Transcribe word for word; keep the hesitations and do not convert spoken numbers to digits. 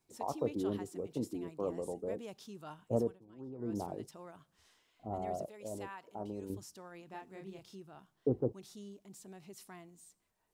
So Team Rachel has some interesting ideas. Rabbi Akiva is one of my heroes from the Torah. And there's a very sad and beautiful story about Rabbi Akiva when he and some of his friends